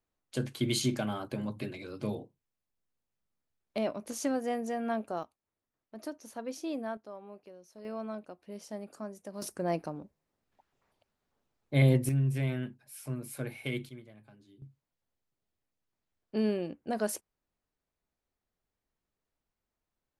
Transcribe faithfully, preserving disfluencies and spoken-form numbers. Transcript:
ちょっと厳しいかなって思ってんだけど、どえ、私は全然なんか、まあ、ちょっと寂しいなとは思うけど、それをなんかプレッシャーに感じてほしくないかも。う？えー全然、そ、それ平気みたいな感じ？うん。なんかし